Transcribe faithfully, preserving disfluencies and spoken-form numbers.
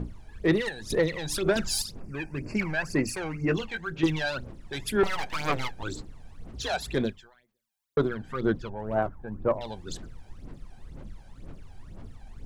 It is, and, and so that's the, the key message. So you look at Virginia, they threw out a ball that was just going to drag further and further to the left into all of this